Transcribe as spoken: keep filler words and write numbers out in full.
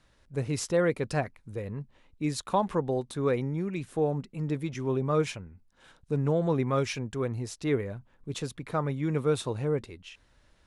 The hysteric attack, then, is comparable to a newly formed individual emotion, the normal emotion to an hysteria which has become a universal heritage.